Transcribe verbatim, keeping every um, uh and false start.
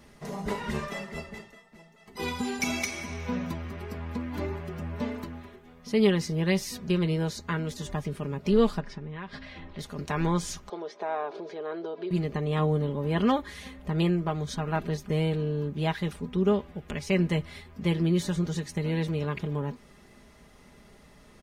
Señoras y señores, bienvenidos a nuestro espacio informativo, Hag Sameach. Les contamos cómo está funcionando Bibi Netanyahu en el gobierno. También vamos a hablarles del viaje futuro o presente del ministro de Asuntos Exteriores, Miguel Ángel Morat.